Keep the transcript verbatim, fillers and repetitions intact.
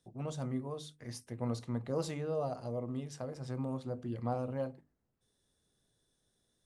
unos amigos este, con los que me quedo seguido a, a dormir, ¿sabes? Hacemos la pijamada real.